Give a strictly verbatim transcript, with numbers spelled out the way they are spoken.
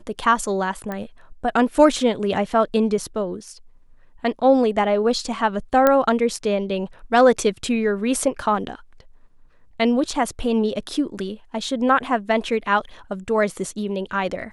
the castle last night, but unfortunately I felt indisposed, and only that I wished to have a thorough understanding relative to your recent conduct, and which has pained me acutely. I should not have ventured out of doors this evening either,